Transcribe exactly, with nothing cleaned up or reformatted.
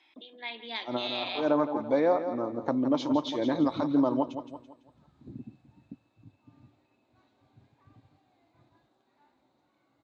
تيم نايدي انا انا اخويا رمى كوبايه ما ما كملناش الماتش، يعني احنا لحد ما الماتش